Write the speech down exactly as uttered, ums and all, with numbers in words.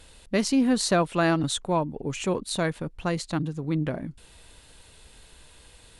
Bessie herself lay on a squab or short sofa placed under the window.